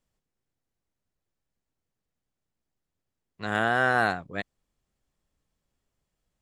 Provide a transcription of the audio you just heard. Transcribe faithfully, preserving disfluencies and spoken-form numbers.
Ah, bueno.